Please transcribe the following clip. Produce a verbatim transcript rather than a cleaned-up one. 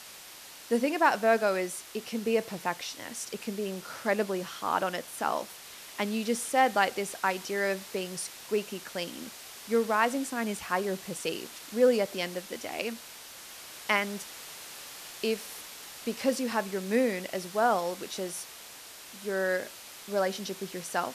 The thing about Virgo is it can be a perfectionist. It can be incredibly hard on itself. And you just said like this idea of being squeaky clean. Your rising sign is how you're perceived, really at the end of the day. And if, because you have your moon as well, which is your relationship with yourself,